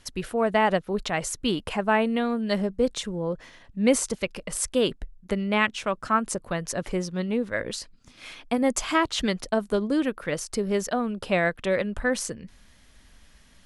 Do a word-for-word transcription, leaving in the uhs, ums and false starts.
before that of which I speak, have I known the habitual, mystific escape, the natural consequence of his manoeuvres, an attachment of the ludicrous to his own character and person.